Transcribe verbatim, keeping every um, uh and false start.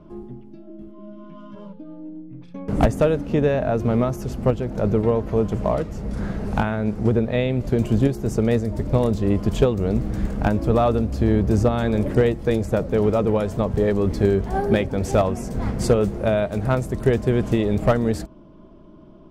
I started KIDE as my master's project at the Royal College of Art, and with an aim to introduce this amazing technology to children and to allow them to design and create things that they would otherwise not be able to make themselves. So uh, enhance the creativity in primary school.